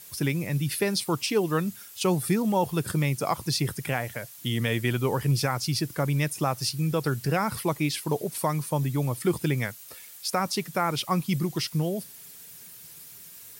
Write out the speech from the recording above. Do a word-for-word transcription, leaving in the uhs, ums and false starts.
en Defence for Children zoveel mogelijk gemeenten achter zich te krijgen. Hiermee willen de organisaties het kabinet laten zien dat er draagvlak is voor de opvang van de jonge vluchtelingen. Staatssecretaris Ankie Broekers-Knol